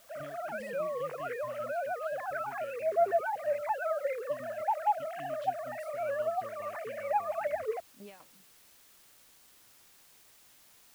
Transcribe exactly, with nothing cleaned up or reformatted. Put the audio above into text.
You know, it's so easy at times for people who get wrapped up in like the images themselves or like, you know, um, yeah.